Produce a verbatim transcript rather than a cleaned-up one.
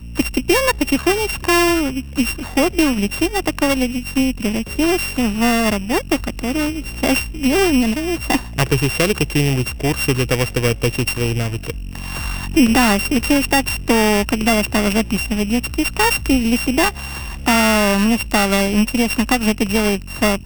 Постепенно, потихонечку хобби, увлечение такое для детей превратилось в работу, которую сейчас делаю, мне нравится. А посещали какие-нибудь курсы для того, чтобы отточить свои навыки? Да, случилось так, что когда я стала записывать детские сказки для себя, э, мне стало интересно, как же это делается